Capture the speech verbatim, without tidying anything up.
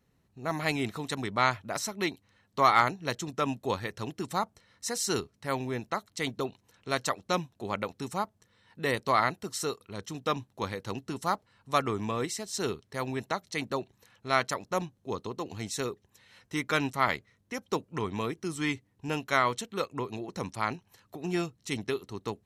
Năm hai nghìn không trăm mười ba đã xác định tòa án là trung tâm của hệ thống tư pháp, xét xử theo nguyên tắc tranh tụng là trọng tâm của hoạt động tư pháp. Để tòa án thực sự là trung tâm của hệ thống tư pháp và đổi mới xét xử theo nguyên tắc tranh tụng là trọng tâm của tố tụng hình sự, thì cần phải tiếp tục đổi mới tư duy, nâng cao chất lượng đội ngũ thẩm phán cũng như trình tự thủ tục